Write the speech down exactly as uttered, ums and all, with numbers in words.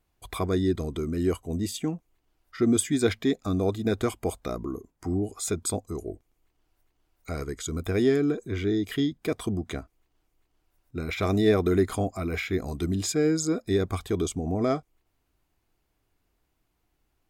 Pour travailler dans de meilleures conditions, je me suis acheté un ordinateur portable pour sept cents euros. Avec ce matériel, j'ai écrit quatre bouquins. La charnière de l'écran a lâché en deux mille seize et à partir de ce moment-là,